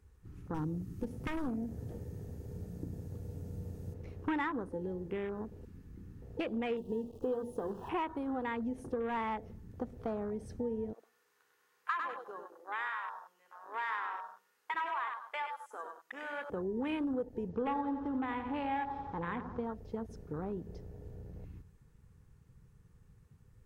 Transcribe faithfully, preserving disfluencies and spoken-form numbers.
from the fire. When I was a little girl, it made me feel so happy when I used to ride the Ferris wheel. I would go round and around, and oh, I felt so good. The wind would be blowing through my hair, and I felt just great.